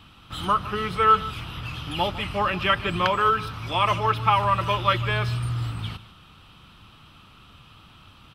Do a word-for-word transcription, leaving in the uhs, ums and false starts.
Smart Cruiser, multi-port injected motors, a lot of horsepower on a boat like this.